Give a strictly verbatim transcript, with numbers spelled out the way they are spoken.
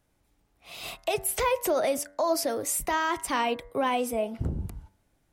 Its title is also "Star Tide Rising".